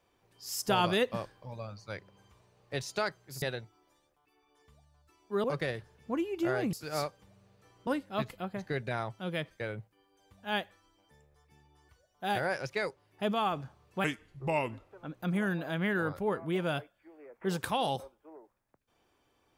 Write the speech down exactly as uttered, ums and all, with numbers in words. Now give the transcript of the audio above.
Stop hold it. Oh, hold on a sec. It's stuck. It's getting. Really? Okay. What are you doing? Right, so, uh, really? Okay. It's, okay. It's good now. Okay. Good. All right. All right. All right. Let's go. Hey, Bob. Wait, hey, Bob. I'm I'm here. I'm here to report. We have a. There's a call.